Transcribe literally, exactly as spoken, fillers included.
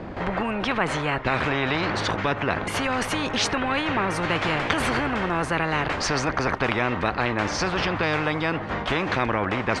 Bugungi vaziyat. Tahliliy suhbatlar. Siyosiy, ijtimoiy mavzudagi qizg'in munozaralar. Sizni qiziqtirgan va aynan siz uchun tayyorlangan keng qamrovli dastur.